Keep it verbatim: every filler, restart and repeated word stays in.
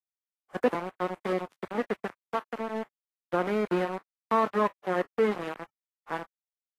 This contains significant platinum, vanadium, hydroxide, helium, and